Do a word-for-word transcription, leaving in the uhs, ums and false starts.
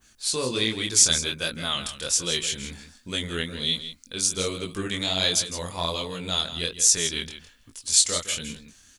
Slowly we descended that mount of desolation, lingeringly, as though the brooding eyes of Norhala were not yet sated with destruction.